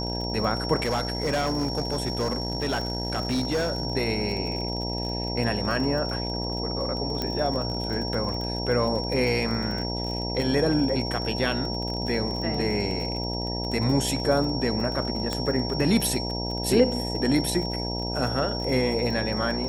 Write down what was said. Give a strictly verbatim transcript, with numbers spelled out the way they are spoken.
de Bach, porque Bach era un compositor de la capilla de en Alemania, ay, no me acuerdo ahora cómo se llama, soy el peor, pero eh, él era el, el capellán de, sí. de, de música de una capilla súper importante, de Leipzig, sí, Leipzig. de Leipzig, ajá, eh, en Alemania,